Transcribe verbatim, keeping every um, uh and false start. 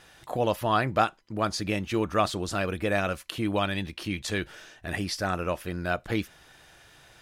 qualifying, but once again, George Russell was able to get out of Q one and into Q two, and he started off in uh, P